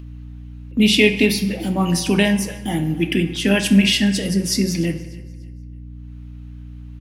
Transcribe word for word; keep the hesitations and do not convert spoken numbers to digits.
Initiatives among students and between church missions agencies led